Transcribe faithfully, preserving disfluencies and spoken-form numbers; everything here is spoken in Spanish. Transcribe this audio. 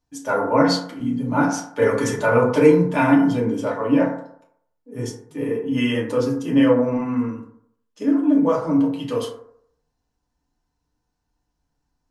Star Wars y demás, pero que se tardó treinta años en desarrollar. Este, y entonces tiene un, tiene un lenguaje un poquito